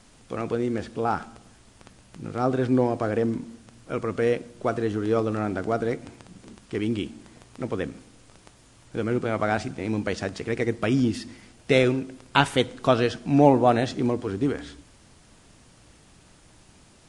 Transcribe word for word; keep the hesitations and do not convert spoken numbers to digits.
però no podem dir més clar. Nosaltres no apagarem el proper quatre de juliol del noranta-quatre, que vingui. No podem. Només ho podem apagar si tenim un paisatge. Crec que aquest país té un, ha fet coses molt bones i molt positives.